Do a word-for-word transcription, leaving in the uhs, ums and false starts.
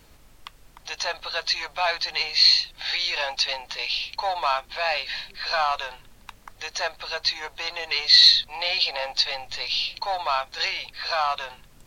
De temperatuur buiten is vierentwintig komma vijf graden. De temperatuur binnen is negenentwintig komma drie graden.